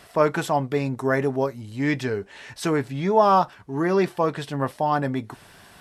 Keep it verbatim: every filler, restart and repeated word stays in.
focus on being great at what you do. So if you are really focused and refined and be